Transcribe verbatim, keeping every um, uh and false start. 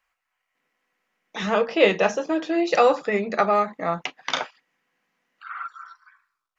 Ah, okay, das ist natürlich aufregend, aber ja.